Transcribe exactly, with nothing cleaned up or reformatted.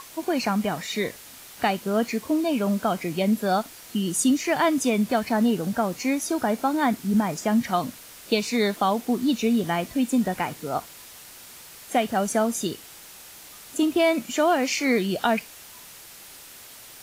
会上表示，改革指控内容告知原则与刑事案件调查内容告知修改方案一脉相承，也是法务部一直以来推进的改革。再一条消息，今天首尔市与二